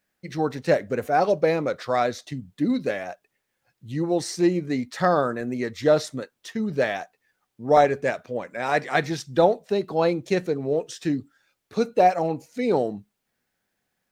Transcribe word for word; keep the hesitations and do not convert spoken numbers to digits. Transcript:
Georgia Tech. But if Alabama tries to do that, you will see the turn and the adjustment to that right at that point. Now, I, I just don't think Lane Kiffin wants to put that on film